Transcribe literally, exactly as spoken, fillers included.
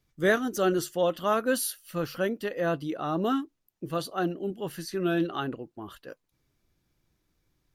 Während seines Vortrages verschränkte er die Arme, was einen unprofessionellen Eindruck machte.